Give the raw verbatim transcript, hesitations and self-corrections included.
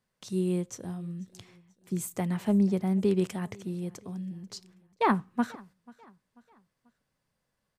geht, ähm, wie es deiner Familie, deinem Baby gerade geht und ja, mach